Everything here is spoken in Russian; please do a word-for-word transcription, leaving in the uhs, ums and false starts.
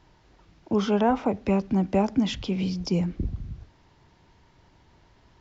у жирафа пятна пятнышки везде